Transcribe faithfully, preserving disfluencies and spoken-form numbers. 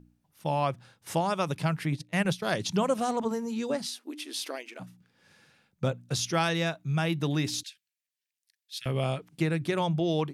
Five, five other countries and Australia. It's not available in the U S, which is strange enough. But Australia made the list. So uh, get a, get on board